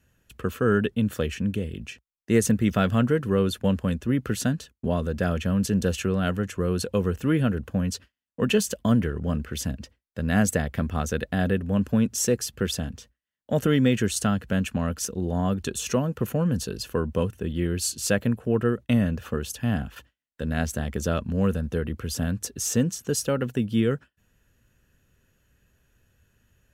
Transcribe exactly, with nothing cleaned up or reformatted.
preferred inflation gauge. The S and P five hundred rose one point three percent, while the Dow Jones Industrial Average rose over three hundred points, or just under one percent. The Nasdaq Composite added one point six percent. All three major stock benchmarks logged strong performances for both the year's second quarter and first half. The Nasdaq is up more than thirty percent since the start of the year,